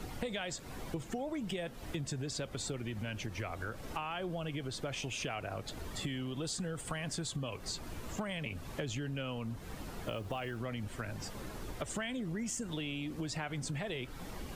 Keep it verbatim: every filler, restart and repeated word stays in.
Hey guys, before we get into this episode of The Adventure Jogger, I want to give a special shout out to listener Francis Motes, Franny, as you're known uh, by your running friends. Uh, Franny recently was having some headache